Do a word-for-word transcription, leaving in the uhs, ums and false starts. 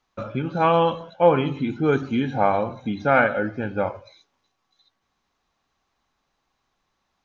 平昌奥林匹克体育场比赛而建造。